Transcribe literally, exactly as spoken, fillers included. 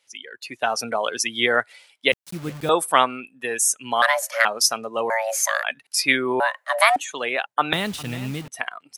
a year, two thousand dollars a year. Yet he would go from this modest house on the Lower East Side to eventually a mansion in Midtown.